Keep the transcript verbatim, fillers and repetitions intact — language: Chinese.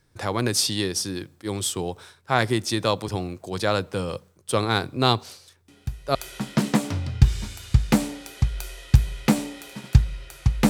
台湾的企业是不用说，它还可以接到不同国家的的专案。那呃